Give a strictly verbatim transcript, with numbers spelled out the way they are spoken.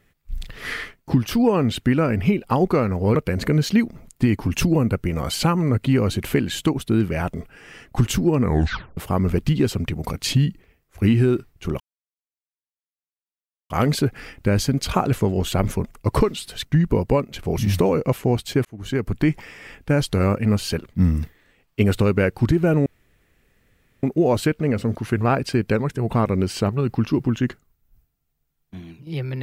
Kulturen spiller en helt afgørende rolle i danskernes liv. Det er kulturen, der binder os sammen og giver os et fælles ståsted i verden. Kulturen er også fremme værdier som demokrati, frihed, tolerance, der er centrale for vores samfund. Og kunst skybere bånd til vores mm. historie og får os til at fokusere på det, der er større end os selv. Mm. Inger Støjberg, kunne det være nogle, nogle ord og sætninger, som kunne finde vej til Danmarksdemokraternes samlede kulturpolitik? Mm. Jamen,